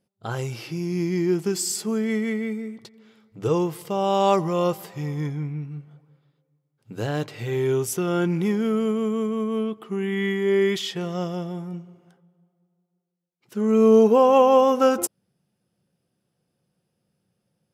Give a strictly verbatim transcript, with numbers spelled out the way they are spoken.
I hear the sweet, though far off hymn, that hails a new creation. Through all the